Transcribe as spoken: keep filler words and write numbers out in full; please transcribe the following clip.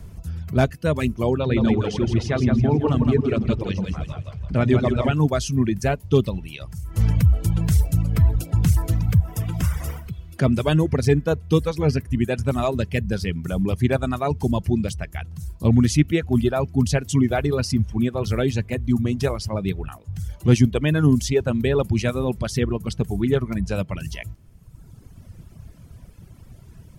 L'acte va incloure la inauguració oficial i molt bon ambient durant tota la jornada. Ràdio Campdevànol va sonoritzar tot el dia. Campdevànol presenta totes les activitats de Nadal d'aquest desembre, amb la Fira de Nadal com a punt destacat. El municipi acollirà el concert solidari i la Simfonia dels Herois aquest diumenge a la Sala Diagonal. L'Ajuntament anuncia també la pujada del pessebre al Costa Pobilla organitzada per el G E C.